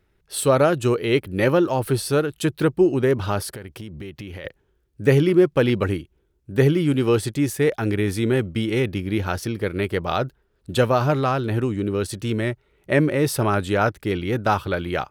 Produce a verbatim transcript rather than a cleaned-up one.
स्वरा जो एक naval officer चित्रपु Uday Bhaskar की बेटी है, देहली में पली बढ़ी। दिल्ली यूनिवर्सिटी से अंग्रेज़ी में बी ए डिग्री हासिल करने के बाद जवाहर लाल नेहरू यूनिवर्सिटी में एम ए समाजियात के लिए दाखिला लिया।